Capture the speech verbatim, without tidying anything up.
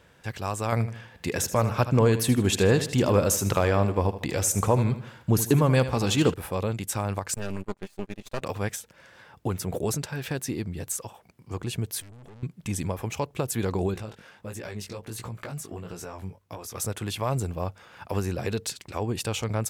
Ja klar sagen, die S-Bahn hat neue Züge bestellt, die aber erst in drei Jahren überhaupt die ersten kommen, muss immer mehr Passagiere befördern, die Zahlen wachsen ja nun wirklich so, wie die Stadt auch wächst. Und zum großen Teil fährt sie eben jetzt auch wirklich mit Zügen rum, die sie mal vom Schrottplatz wieder geholt hat, weil sie eigentlich glaubte, sie kommt ganz ohne Reserven aus, was natürlich Wahnsinn war. Aber sie leidet, glaube ich, da schon ganz